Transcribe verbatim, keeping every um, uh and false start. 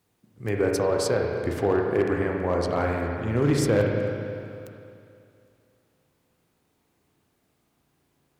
Maybe that's all I said. Before Abraham was, I am. You know what he said?